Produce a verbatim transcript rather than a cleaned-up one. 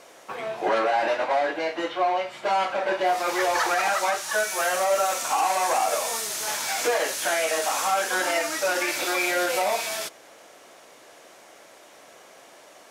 We're riding a hard vintage rolling stock up and down the Rio Grande Western Railroad of Colorado. This train is one hundred thirty-three years old.